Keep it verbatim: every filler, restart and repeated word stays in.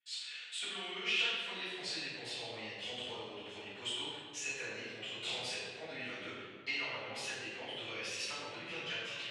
Selon eux, chaque foyer français dépensera en moyenne trente-trois euros de produits postaux cette année contre trente-sept en deux mille vingt-deux et normalement cette dépense devrait rester stable en deux mille vingt-quatre.